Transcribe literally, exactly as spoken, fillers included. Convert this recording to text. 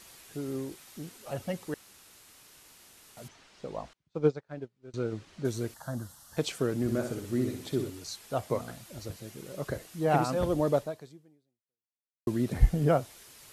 who I think so well. So there's a kind of there's a there's a kind of pitch for a new method of reading too in this book, as I take it. Okay. Yeah. Can you say a little bit more about that, because you've been using a reader? Yeah.